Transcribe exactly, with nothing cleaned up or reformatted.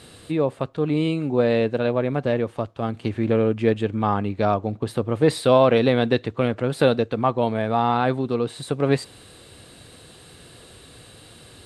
Io ho fatto lingue, tra le varie materie ho fatto anche filologia germanica con questo professore. Lei mi ha detto, e con il professore ho detto, ma come? Ma hai avuto lo stesso professore?